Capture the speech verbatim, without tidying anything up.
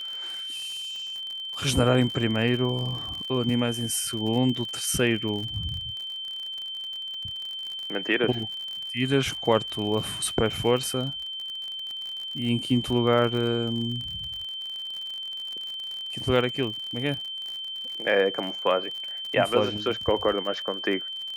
Regenerar em primeiro, animais em segundo, terceiro... Mentiras? Mentiras, quarto a super força e em quinto lugar... Um... Quinto lugar aquilo, como é que é? É camuflagem. Yeah, mas as pessoas que concordam mais contigo.